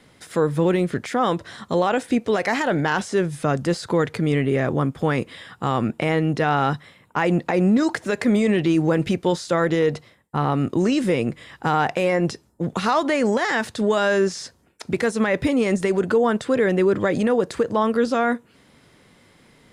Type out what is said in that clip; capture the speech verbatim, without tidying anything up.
for voting for Trump, a lot of people, like I had a massive uh, Discord community at one point, um, and uh, I, I nuked the community when people started um, leaving. Uh, and how they left was because of my opinions. They would go on Twitter and they would write, you know what Twitlongers are?